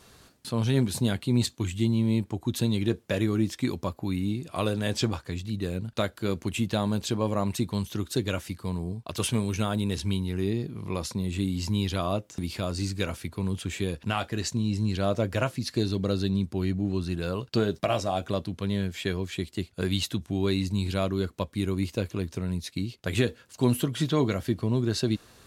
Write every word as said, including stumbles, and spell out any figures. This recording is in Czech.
Samozřejmě s nějakými zpožděními, pokud se někde periodicky opakují, ale ne třeba každý den, tak počítáme třeba v rámci konstrukce grafikonu, a to jsme možná ani nezmínili, vlastně, že jízdní řád vychází z grafikonu, což je nákresný jízdní řád a grafické zobrazení pohybu vozidel. To je prazáklad úplně všeho, všech těch výstupů a jízdních řádů, jak papírových, tak elektronických. Takže v konstrukci toho grafikonu, kde se